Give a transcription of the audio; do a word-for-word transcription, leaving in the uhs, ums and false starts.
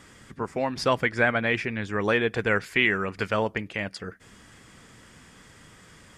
To perform self-examination is related to their fear of developing cancer.